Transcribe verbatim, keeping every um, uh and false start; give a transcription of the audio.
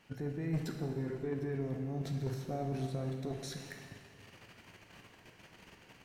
Debate over whether or not the flowers are toxic.